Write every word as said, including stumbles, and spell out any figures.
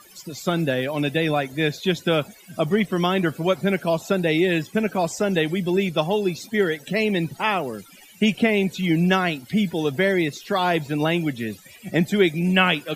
Sunday on a day like this. Just a, a brief reminder for what Pentecost Sunday is. Pentecost Sunday, we believe the Holy Spirit came in power. He came to unite people of various tribes and languages and to ignite a